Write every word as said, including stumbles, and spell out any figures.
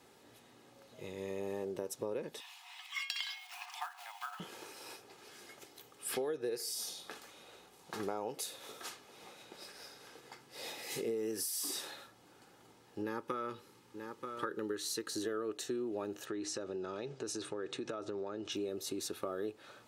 And that's about it. Part number. For this mount is Napa Napa part number six zero two one three seven nine. This is for a two thousand one G M C Safari